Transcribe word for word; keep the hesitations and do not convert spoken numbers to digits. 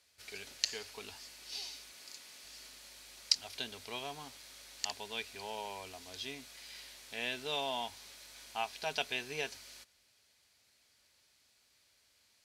και πιο εύκολα. Αυτό είναι το πρόγραμμα. Από εδώ έχει όλα μαζί. Εδώ αυτά τα πεδία